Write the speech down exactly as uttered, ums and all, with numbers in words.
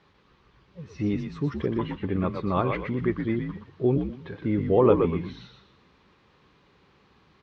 Sie ist zuständig für den nationalen Spielbetrieb und die Wallabies.